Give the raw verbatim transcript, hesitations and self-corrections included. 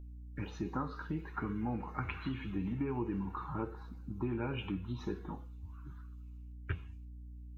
Elle s'est inscrite comme membre actif des libéraux-démocrates dès l'âge de dix-sept ans.